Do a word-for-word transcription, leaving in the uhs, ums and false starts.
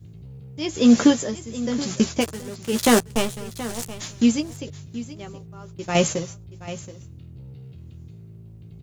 This includes a system to detect the location of cache using using their mobile devices. devices.